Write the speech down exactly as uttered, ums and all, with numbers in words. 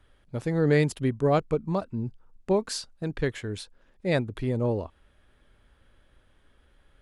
Nothing remains to be brought but mutton, books and pictures, and the pianola.